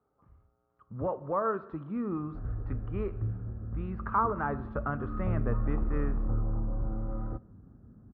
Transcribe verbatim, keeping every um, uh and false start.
what words to use to get these colonizers to understand that this is